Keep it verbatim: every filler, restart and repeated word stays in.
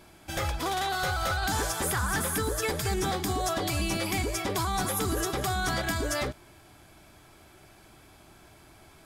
सासू कितनो बोली है भासुर